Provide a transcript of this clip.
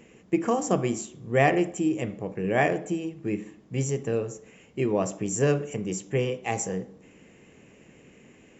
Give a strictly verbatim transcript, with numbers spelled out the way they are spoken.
Because of its rarity and popularity with visitors it was preserved and displayed as a